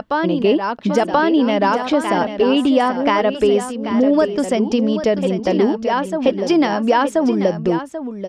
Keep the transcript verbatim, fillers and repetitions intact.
ಜಪಾನಿನ ರಾಕ್ಷಸ ಏಡಿಯಾ ಕ್ಯಾರಪೇಸ್ ಮೂವತ್ತು ಸೆಂಟಿಮೀಟರ್ ಗಿಂತಲೂ ಹೆಚ್ಚಿನ ವ್ಯಾಸವುಳ್ಳದ್ದು.